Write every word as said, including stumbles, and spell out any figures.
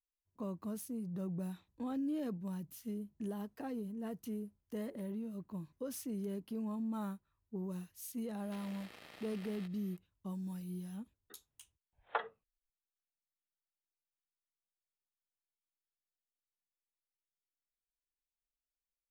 kọ̀ọ̀kan sì dọ́gba. Wọ́n ní ẹ̀bùn àti làákàyè láti tẹ ẹ̀rí ọkàn, ó sì yẹ kí wọ́n máa hùwà sí ara wọn gẹ́gẹ́ bí ọmọ ìyá.